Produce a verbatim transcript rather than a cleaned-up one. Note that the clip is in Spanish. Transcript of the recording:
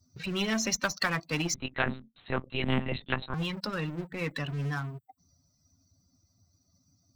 Definidas estas características, se obtiene el desplazamiento del buque determinado.